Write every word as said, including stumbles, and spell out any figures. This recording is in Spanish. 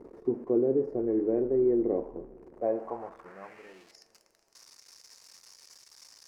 Sus colores son el verde y el rojo, tal como su nombre dice.